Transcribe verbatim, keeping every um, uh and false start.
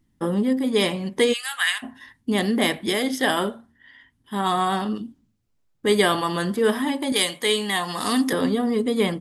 tượng với cái vàng tiên á bạn, nhìn đẹp dễ sợ. Ờ, bây giờ mà mình chưa thấy cái vàng tiên nào mà ấn tượng giống như cái vàng